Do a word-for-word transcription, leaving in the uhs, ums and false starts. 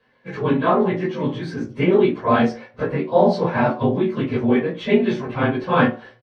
To win not only Digital Juice's daily prize, but they also have a weekly giveaway that changes from time to time.